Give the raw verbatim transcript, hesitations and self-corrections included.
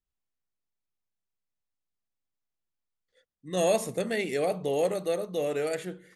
Nossa, também. Eu adoro, adoro, adoro. Eu acho.